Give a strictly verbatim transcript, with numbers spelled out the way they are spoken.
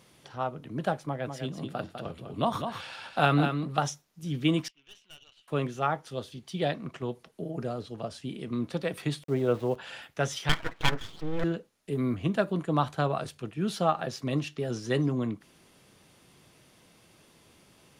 habe, dem Mittagsmagazin und was Teufel noch. Ähm, was die wenigsten wissen, also hast du vorhin gesagt, sowas wie Tigerentenclub oder sowas wie eben Z D F History oder so, dass ich halt viel im Hintergrund gemacht habe als Producer, als Mensch, der Sendungen